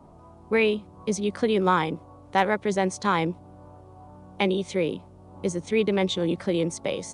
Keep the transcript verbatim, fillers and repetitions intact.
R is a Euclidean line that represents time, and E three is a three-dimensional Euclidean space.